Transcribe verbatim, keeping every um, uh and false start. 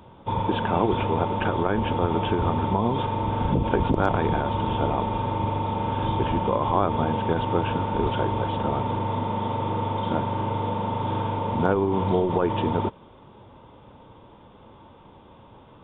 This car, which will have a cut range of over two hundred miles, takes about eight hours to set up. If you've got a higher mains gas pressure, it will take less time. So, no more waiting at the